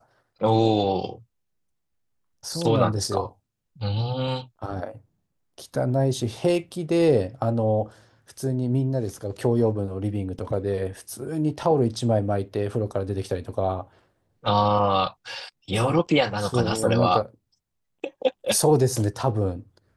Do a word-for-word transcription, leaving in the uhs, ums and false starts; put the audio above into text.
おー、そうそうななんですか。ですよ。うーん。はい。汚いし、平気で、あの、普通にみんなで使う共用部のリビングとかで、普通にタオルいちまい巻いて風呂から出てきたりとか、ああ、ヨーロピアンなのかな、そそう、れは。なんか、そうですね、多分。